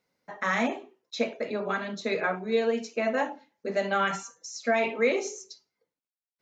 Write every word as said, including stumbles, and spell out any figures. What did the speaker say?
A, check that your one and two are really together with a nice straight wrist.